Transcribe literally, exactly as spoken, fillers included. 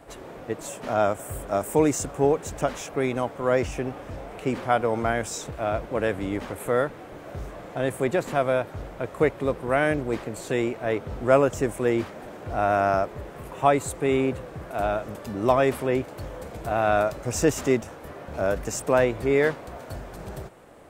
It's uh, uh, fully supports touchscreen operation, keypad or mouse, uh, whatever you prefer. And if we just have a, a quick look around, we can see a relatively uh, high-speed, uh, lively, uh, persisted uh, display here.